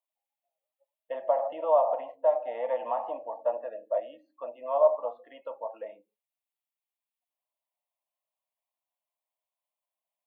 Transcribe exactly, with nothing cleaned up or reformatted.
El partido aprista, que era el más importante del país, continuaba proscrito por ley.